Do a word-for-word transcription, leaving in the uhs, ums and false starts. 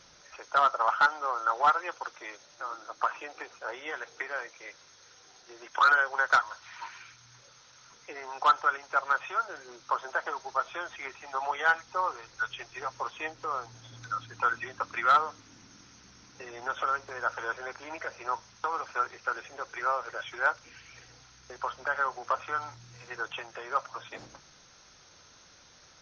se estaba trabajando en la guardia porque estaban los pacientes ahí a la espera de que de disponer de alguna cama. En cuanto a la internación, el porcentaje de ocupación sigue siendo muy alto, del ochenta y dos por ciento en los establecimientos privados, eh, no solamente de la Federación de Clínicas, sino todos los establecimientos privados de la ciudad. El porcentaje de ocupación es del ochenta y dos por ciento.